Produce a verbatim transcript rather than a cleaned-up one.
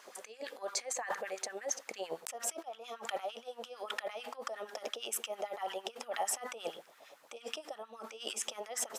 तेल और छह सात बड़े चम्मच क्रीम। सबसे पहले हम कढ़ाई लेंगे और कढ़ाई को गर्म करके इसके अंदर डालेंगे थोड़ा सा तेल। तेल के गर्म होते ही इसके अंदर सबसे